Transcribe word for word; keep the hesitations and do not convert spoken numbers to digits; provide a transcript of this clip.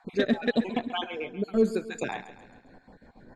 Most of the time.